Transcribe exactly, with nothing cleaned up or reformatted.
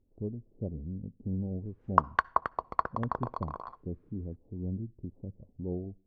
sort of shuddering, it came over Florence at the thought that she had surrendered to such a low